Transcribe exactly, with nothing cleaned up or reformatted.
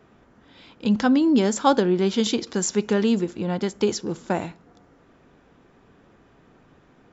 In coming years, how the relationship specifically with United States will fare